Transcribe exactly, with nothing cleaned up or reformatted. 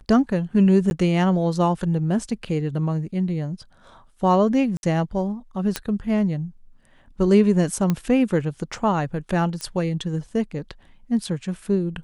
Duncan, who knew that the animal was often domesticated among the Indians, followed the example of his companion, believing that some favorite of the tribe had found its way into the thicket in search of food.